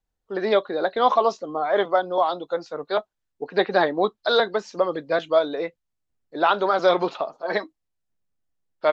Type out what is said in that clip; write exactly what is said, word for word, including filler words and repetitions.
تقليديه وكده. لكن هو خلاص لما عرف بقى ان هو عنده كانسر وكده وكده كده هيموت، قال لك بس بقى ما بدهاش بقى اللي ايه اللي عنده معزه يربطها، فاهم؟